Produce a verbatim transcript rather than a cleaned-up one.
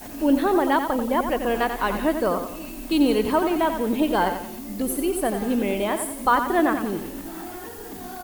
पुन्हा मला पहिल्या प्रकरणात आढळतं की निर्ढावलेला गुन्हेगार दुसरी संधी मिळण्यास पात्र नाही.